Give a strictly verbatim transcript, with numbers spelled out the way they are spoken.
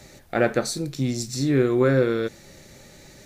à la personne qui se dit euh, ouais, euh,